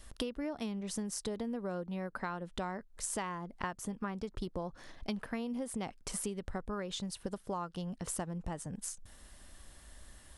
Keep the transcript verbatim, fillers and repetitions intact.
Gabriel Anderson stood in the road near a crowd of dark, sad, absent-minded people and craned his neck to see the preparations for the flogging of seven peasants.